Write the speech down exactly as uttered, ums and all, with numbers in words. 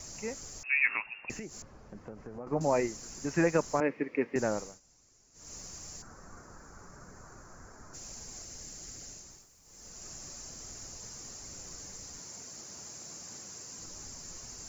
¿Qué? Sí, entonces va como ahí. Yo sería capaz de decir que sí, la verdad.